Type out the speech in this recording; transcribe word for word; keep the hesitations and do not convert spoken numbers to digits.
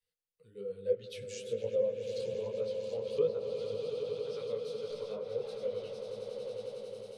Le l'habitude justement d'avoir des petites représentations entre eux, ça permet de de certains de se mettre en avant, et cetera.